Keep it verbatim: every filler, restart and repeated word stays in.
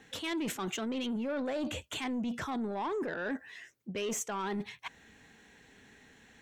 can be functional, meaning your leg can become longer based on